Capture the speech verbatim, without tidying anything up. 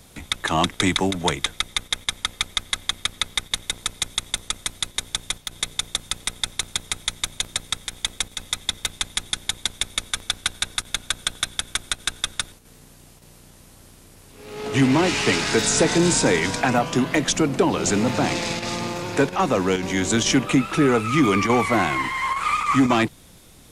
Can't people wait? You might think that Seconds Saved add up to extra dollars in the bank, that other road users should keep clear of you and your van. You might